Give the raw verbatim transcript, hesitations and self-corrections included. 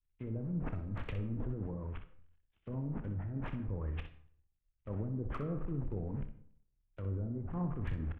The eleven sons came into the world, strong and handsome boys. But when the twelfth was born, there was only half of him